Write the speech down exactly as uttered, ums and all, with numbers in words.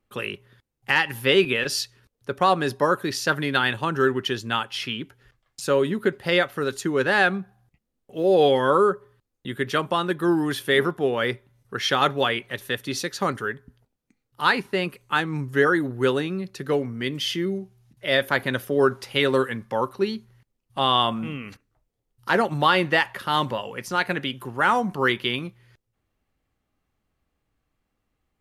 at Vegas. The problem is Barkley's seventy-nine hundred, which is not cheap. So you could pay up for the two of them, or you could jump on the Guru's favorite boy, Rachaad White, at fifty-six hundred. I think I'm very willing to go Minshew if I can afford Taylor and Barkley. Um, mm. I don't mind that combo. It's not going to be groundbreaking.